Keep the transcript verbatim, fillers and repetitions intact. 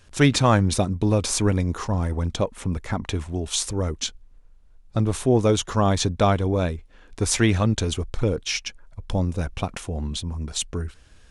Three times that blood-thrilling cry went up from the captive wolf's throat, and before those cries had died away, the three hunters were perched upon their platforms among the spruce.